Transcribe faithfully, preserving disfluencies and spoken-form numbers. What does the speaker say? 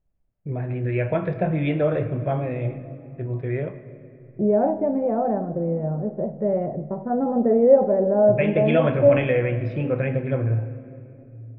Más lindo. ¿Y a cuánto estás viviendo ahora? Disculpame de, de Montevideo. Y ahora estoy a media hora de Montevideo. Es este, pasando Montevideo por el lado de Punta Veinte del kilómetros, Este. ponele veinticinco, treinta kilómetros.